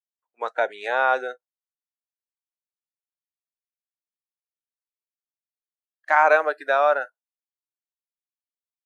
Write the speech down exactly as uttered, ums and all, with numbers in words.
uma caminhada. Caramba, que da hora!